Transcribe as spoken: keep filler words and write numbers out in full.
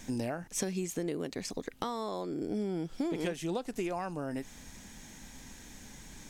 in there. So he's the new Winter Soldier. Oh, mm-hmm. Because you look at the armor and it